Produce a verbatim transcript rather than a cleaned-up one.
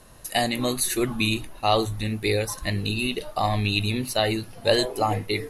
Animals should be housed in pairs and need a medium size, well planted